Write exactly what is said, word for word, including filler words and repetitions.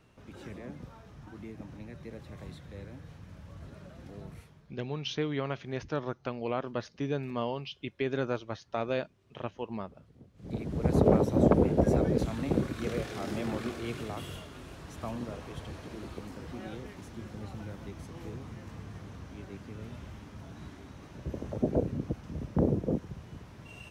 Pitxer है, Goodyear company का तेरह छठा स्क्वायर है. और damunt seu hi ha una finestra rectangular bastida en maons i pedra desbastada reformada. एक बरस बड़ा सा सूट है आपके सामने. ये हार्मे मॉडल एक लाख सतावन हज़ार रुपये स्ट्रक्चरल इनकम करती है. इसकी इंफॉर्मेशन भी आप देख सकते हो. ये देखिए भाई,